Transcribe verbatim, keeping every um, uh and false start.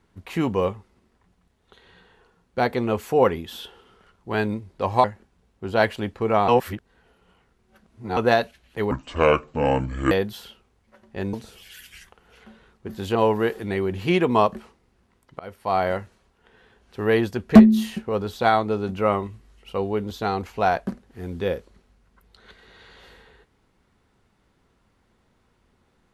Cuba back in the forties when the heart was actually put on. Now that they were tacked on heads and with the over it, and they would heat them up by fire to raise the pitch or the sound of the drum so it wouldn't sound flat and dead.